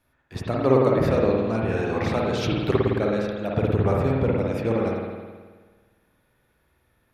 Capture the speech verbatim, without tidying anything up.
Estando localizado en un área de dorsales subtropicales, la perturbación permaneció relajada.